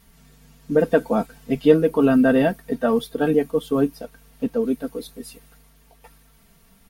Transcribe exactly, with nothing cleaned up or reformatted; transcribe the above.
Bertakoak: ekialdeko landareak eta Australiako zuhaitzak, eta uretako espezieak.